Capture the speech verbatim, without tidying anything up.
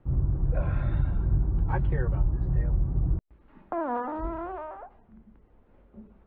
I care about this, Dale.